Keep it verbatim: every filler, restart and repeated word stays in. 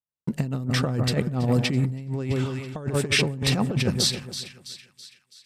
and untried technology, namely artificial intelligence.